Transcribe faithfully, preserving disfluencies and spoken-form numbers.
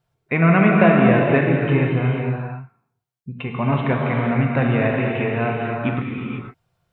En una mentalidad de riqueza, que conozcas que en una mentalidad de riqueza y